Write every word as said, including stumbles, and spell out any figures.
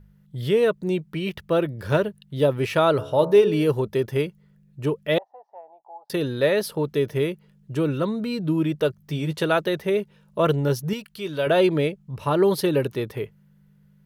ये अपनी पीठ पर घर या विशाल हौदे लिए होते थे, जो ऐसे सैनिकों से लैस होते थे जो लंबी दूरी तक तीर चलाते थे और नज़दीक की लड़ाई में भालों से लड़ते थे।